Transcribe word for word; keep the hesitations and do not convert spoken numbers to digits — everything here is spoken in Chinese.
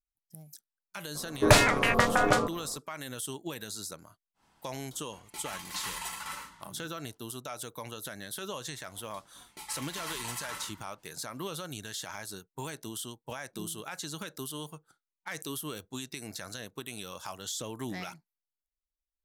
对。啊，人生你要你读了十八年的书，为的是什么？工作赚钱。好，所以说你读书到最后工作赚钱。所以说我就想说，什么叫做赢在起跑点上？如果说你的小孩子不会读书，不爱读书、嗯、啊，其实会读书、爱读书也不一定，讲真也不一定有好的收入啦。